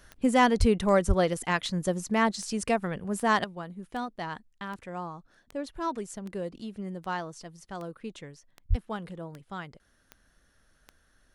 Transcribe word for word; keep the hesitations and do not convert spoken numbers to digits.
His attitude towards the latest actions of His Majesty's government was that of one who felt that, after all, there was probably some good even in the vilest of his fellow creatures, if one could only find it.